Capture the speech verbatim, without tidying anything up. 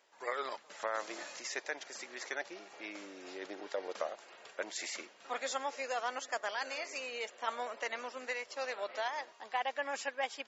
No. Fa vint-i-set anys que estic visquent aquí i he vingut a votar en sí, sí. Porque somos ciudadanos catalanes y estamos, tenemos un derecho de votar. Encara que no serveixi